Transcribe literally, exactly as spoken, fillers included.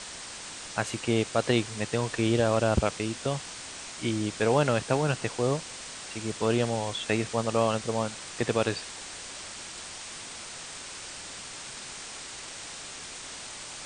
Así que Patrick, me tengo que ir ahora rapidito. Y, pero bueno, está bueno este juego. Así que podríamos seguir jugándolo en otro momento. ¿Qué te parece?